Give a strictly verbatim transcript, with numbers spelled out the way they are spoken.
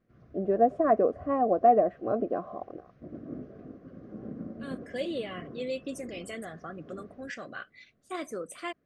你觉得下酒菜我带点什么比较好呢？啊，可以呀，因为毕竟给人家暖房，你不能空手嘛。下酒菜